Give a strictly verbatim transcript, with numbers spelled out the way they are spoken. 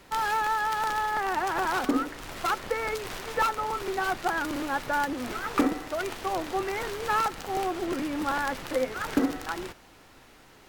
さて石田の皆さん方にちょいとごめんなこぶりまして。